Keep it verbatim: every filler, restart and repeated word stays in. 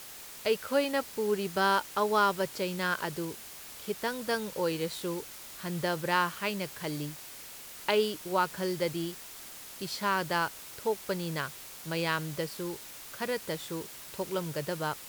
ꯑꯩꯈꯣꯏꯅ ꯄꯨꯔꯤꯕ ꯑꯋꯥꯕ ꯆꯩꯅꯥ ꯑꯗꯨ ꯈꯤꯇꯪꯗꯪ ꯑꯣꯏꯔꯁꯨ ꯍꯟꯗꯕ꯭ꯔꯥ ꯍꯥꯏꯅ ꯈꯜꯂꯤ, ꯑꯩ ꯋꯥꯈꯜꯗꯗꯤ ꯏꯁꯥꯗ ꯊꯣꯛꯄꯅꯤꯅ ꯃꯌꯥꯝꯗꯁꯨ ꯈꯔꯇꯁꯨ ꯊꯣꯛꯂꯝꯒꯗꯕ